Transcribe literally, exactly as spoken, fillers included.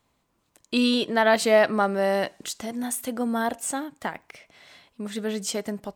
I na razie mamy czternastego marca, tak. I możliwe, że dzisiaj ten